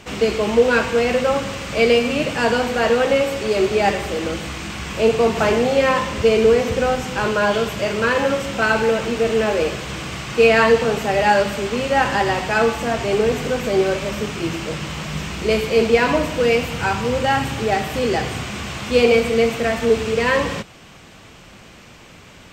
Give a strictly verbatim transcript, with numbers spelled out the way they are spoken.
de común acuerdo, elegir a dos varones y enviárselos, en compañía de nuestros amados hermanos Pablo y Bernabé, que han consagrado su vida a la causa de nuestro Señor Jesucristo. Les enviamos pues a Judas y a Silas, quienes les transmitirán